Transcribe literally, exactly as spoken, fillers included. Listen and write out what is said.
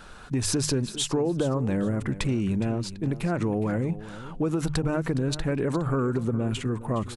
The assistant strolled down there after tea and asked, in a casual way, whether the tobacconist had ever heard of the Master of Crocs.